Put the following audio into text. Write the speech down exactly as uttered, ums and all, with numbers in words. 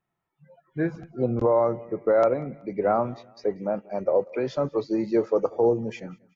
This involved preparing the ground segment and the operational procedure for the whole mission.